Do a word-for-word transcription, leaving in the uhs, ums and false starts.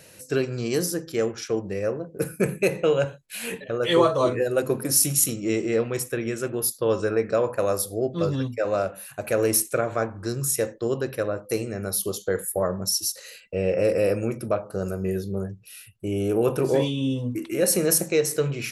estranheza que é o show dela. ela, ela, Eu adoro. ela, sim, sim, é, é uma estranheza gostosa. É legal aquelas roupas, Uhum. aquela, aquela extravagância toda que ela tem, né, nas suas performances. É, é, é muito bacana mesmo, né? E outro, o- Sim. e assim, nessa questão de